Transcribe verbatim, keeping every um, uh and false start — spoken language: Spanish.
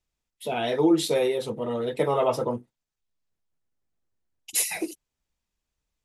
O sea, es dulce y eso, pero es que no la vas a comer.